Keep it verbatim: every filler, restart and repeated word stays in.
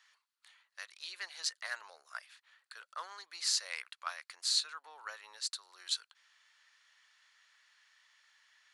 that even his animal life could only be saved by a considerable readiness to lose it.